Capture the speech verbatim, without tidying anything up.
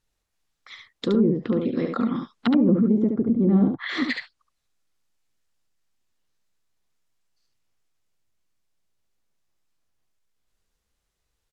どういう通りがいいかな。愛の不時着的な。